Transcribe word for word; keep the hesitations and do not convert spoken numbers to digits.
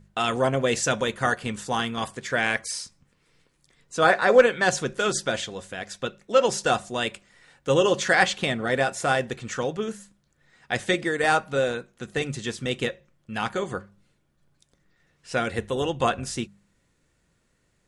A runaway subway car came flying off the tracks. So I, I wouldn't mess with those special effects, but little stuff like the little trash can right outside the control booth, I figured out the, the thing to just make it knock over. So I would hit the little button, see